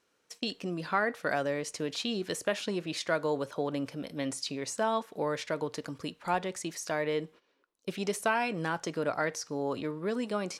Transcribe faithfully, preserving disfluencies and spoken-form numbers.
Feet can be hard for others to achieve, especially if you struggle with holding commitments to yourself or struggle to complete projects you've started. If you decide not to go to art school, you're really going to